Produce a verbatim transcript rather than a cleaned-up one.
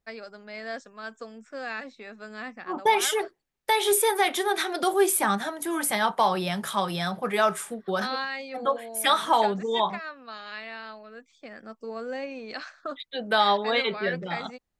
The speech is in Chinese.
啊，有的没的，什么综测啊、学分啊啥的，玩儿吧。但是但是现在真的他们都会想，他们就是想要保研、考研或者要出国，他们哎都想呦，好想这些多。干嘛呀？我的天呐，多累呀！是的，我也还是玩觉得。的开心